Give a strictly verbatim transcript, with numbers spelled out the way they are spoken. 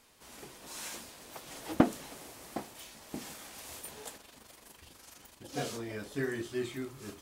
It's definitely a serious issue. It's